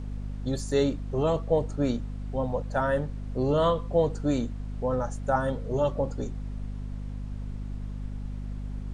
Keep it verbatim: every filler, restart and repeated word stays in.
you say rencontrer one more time, rencontrer one last time, rencontrer.